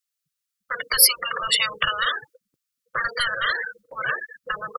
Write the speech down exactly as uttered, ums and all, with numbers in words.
அடுத்த single crochet விட்டுருங்க. அடுத்ததுல ஒரு double